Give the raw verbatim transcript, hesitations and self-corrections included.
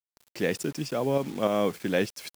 Gleichzeitig aber äh, vielleicht